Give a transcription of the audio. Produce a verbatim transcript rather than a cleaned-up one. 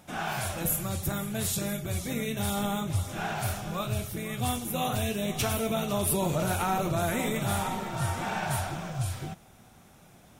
قسمتم بشه ببینم با رفیقم ظاهر کربلا ظهر اربعینم.